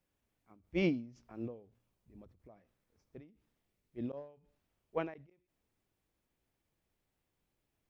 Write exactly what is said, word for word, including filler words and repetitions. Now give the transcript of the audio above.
and peace and love, they multiply. Verse three, beloved, when I gave